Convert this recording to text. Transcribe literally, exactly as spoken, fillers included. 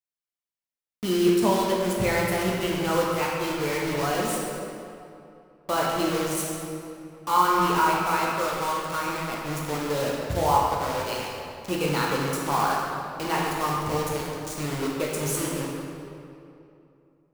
He told his parents that he didn't know exactly where he was, but he was on the I five for a long time and that he was going to pull off the road and take a nap in his car, and that his mom told him to get some sleep.